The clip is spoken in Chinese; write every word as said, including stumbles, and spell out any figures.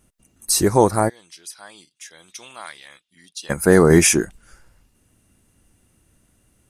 其后他任职参议、权中纳言与简非为使。